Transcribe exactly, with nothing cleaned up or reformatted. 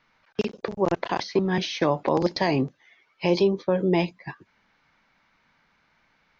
People were passing my shop all the time, heading for Mecca.